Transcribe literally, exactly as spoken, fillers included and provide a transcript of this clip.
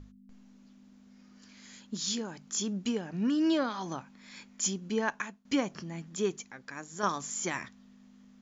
я тебя меняла тебя опять надеть оказался